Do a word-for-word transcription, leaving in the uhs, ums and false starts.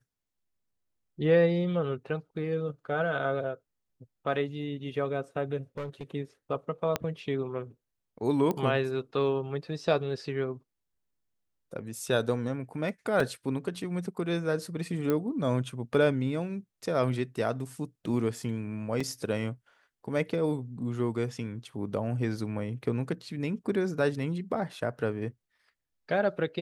E aí, mano, tranquilo. Cara, a- parei de, de jogar Cyberpunk aqui só pra falar contigo, mano. Ô, louco, Mas eu tô muito viciado nesse jogo. tá viciadão mesmo? Como é que, cara? Tipo, nunca tive muita curiosidade sobre esse jogo, não. Tipo, pra mim é um, sei lá, um G T A do futuro, assim, mó estranho. Como é que é o, o jogo, assim? Tipo, dá um resumo aí, que eu nunca tive nem curiosidade nem de baixar pra ver. Cara, pra